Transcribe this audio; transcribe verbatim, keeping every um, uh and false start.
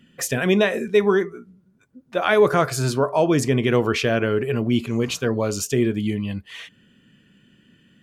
extent. I mean, that, they were the Iowa caucuses were always going to get overshadowed in a week in which there was a State of the Union.